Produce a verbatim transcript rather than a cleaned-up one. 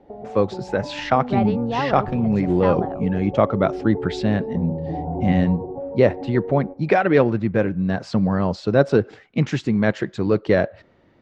folks, it's that's shocking, shockingly low. You know, you talk about three percent and, and yeah, to your point, you got to be able to do better than that somewhere else. So that's an interesting metric to look at.